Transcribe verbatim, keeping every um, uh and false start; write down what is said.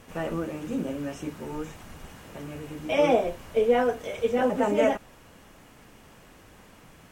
Vai muuten tinha masih pus. Eh, ya ya